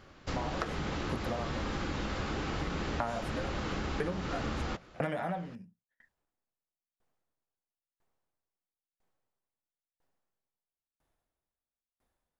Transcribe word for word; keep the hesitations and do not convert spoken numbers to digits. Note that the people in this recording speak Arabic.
كنت بلعب آه، في بينهم. انا من انا من